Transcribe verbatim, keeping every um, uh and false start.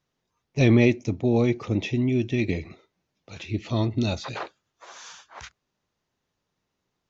They made the boy continue digging, but he found nothing.